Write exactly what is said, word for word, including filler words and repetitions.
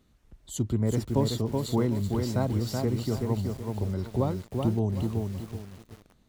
Su primer esposo fue el empresario Sergio Romo, con el cual tuvo un hijo.